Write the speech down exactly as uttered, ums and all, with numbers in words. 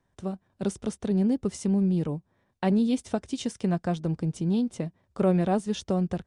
распространены по всему миру, они есть фактически на каждом континенте, кроме разве что Антарктиды.